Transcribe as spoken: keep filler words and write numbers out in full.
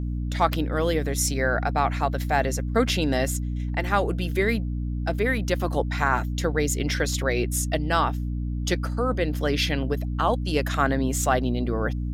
talking earlier this year about how the Fed is approaching this and how it would be very a very difficult path to raise interest rates enough to curb inflation without the economy sliding into a recession.